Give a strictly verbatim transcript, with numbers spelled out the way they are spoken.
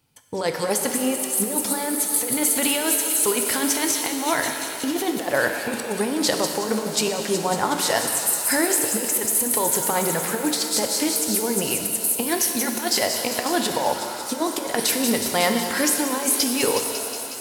Like recipes, meal plans, fitness videos, sleep content, and more. Even better, with a range of affordable G L P one options, Hers makes it simple to find an approach that fits your needs and your budget if eligible. You'll get a treatment plan personalized to you.